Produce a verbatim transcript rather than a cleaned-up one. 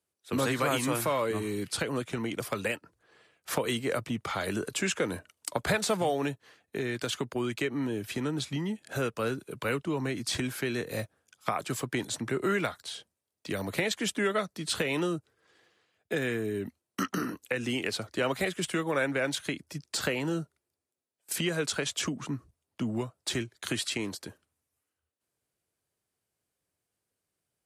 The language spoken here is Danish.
som Nå, så var inden for øh, tre hundrede kilometer fra land, for ikke at blive pejlet af tyskerne. Og panservogne, øh, der skulle bryde igennem øh, fjendernes linje, havde brev, brevduer med i tilfælde af radioforbindelsen blev ødelagt. De amerikanske styrker, de trænede øh, alene, altså de amerikanske styrker under anden verdenskrig, de trænede fireoghalvtreds tusind duer til krigstjeneste.